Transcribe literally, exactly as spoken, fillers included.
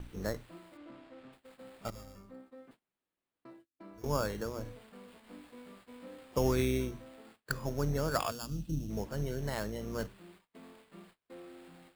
Đấy. Ờ. Đúng rồi, đúng rồi. Tôi tôi không có nhớ rõ lắm cái mùng một nó như thế nào nha, nhưng mà